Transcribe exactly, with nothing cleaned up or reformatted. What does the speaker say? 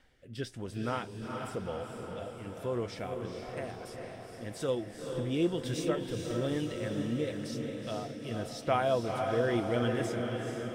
just was not possible uh, in Photoshop in the past. And so to be able to start to blend and mix uh, in a style that's very reminiscent